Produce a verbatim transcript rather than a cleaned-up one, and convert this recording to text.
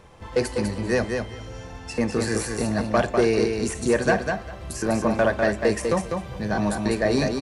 texto en el video. Sí, entonces en la parte izquierda usted va a encontrar acá el texto, le damos clic ahí